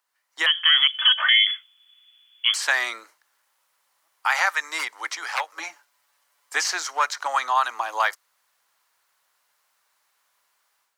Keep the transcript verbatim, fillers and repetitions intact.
Yeah. Saying, I have a need. Would you help me? This is what's going on in my life.